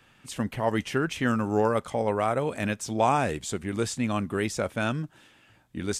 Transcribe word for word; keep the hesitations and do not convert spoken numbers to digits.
It's from Calvary Church here in Aurora, Colorado, and it's live. So if you're listening on Grace F M, you're listening